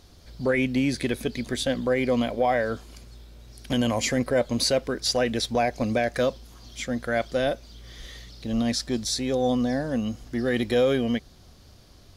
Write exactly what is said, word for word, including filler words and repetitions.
braid these, get a fifty percent braid on that wire, and then I'll shrink wrap them separate, slide this black one back up, shrink wrap that, get a nice good seal on there, and be ready to go. You want to make